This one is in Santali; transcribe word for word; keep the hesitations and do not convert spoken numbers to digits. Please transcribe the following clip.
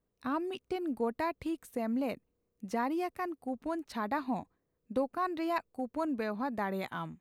ᱟᱢ ᱢᱤᱫᱴᱟᱝ ᱜᱚᱴᱟ ᱴᱷᱤᱠ ᱥᱮᱢᱞᱮᱫ ᱡᱟᱹᱨᱤ ᱟᱠᱟᱱ ᱠᱩᱯᱚᱱ ᱪᱷᱟᱰᱟ ᱦᱚᱸ ᱫᱳᱠᱟᱱ ᱨᱮᱭᱟᱜ ᱠᱩᱯᱚᱱ ᱵᱮᱣᱦᱟᱨ ᱫᱟᱲᱮᱭᱟᱜᱼᱟᱢ ᱾